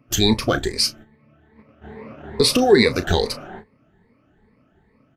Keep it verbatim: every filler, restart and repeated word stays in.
nineteen twenties. The story of the cult.